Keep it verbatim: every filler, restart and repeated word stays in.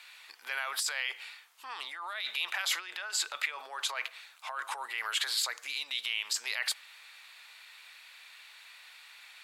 then I would say, hmm, you're right. Game Pass really does appeal more to like hardcore gamers because it's like the indie games and the X.